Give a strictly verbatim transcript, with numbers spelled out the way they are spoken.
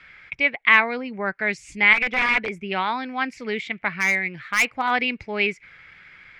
Active hourly workers, Snagajob is the all-in-one solution for hiring high-quality employees